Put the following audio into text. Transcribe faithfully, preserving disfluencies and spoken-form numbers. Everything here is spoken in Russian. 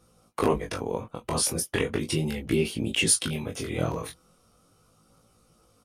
Кроме того, опасность приобретения биохимических материалов